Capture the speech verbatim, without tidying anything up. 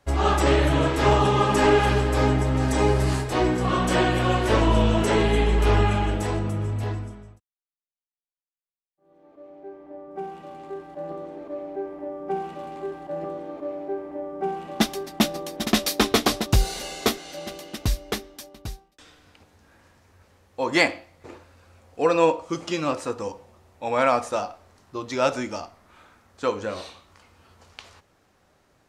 おいゲン、俺の腹筋の厚さとお前の厚さどっちが厚いか勝負しろ。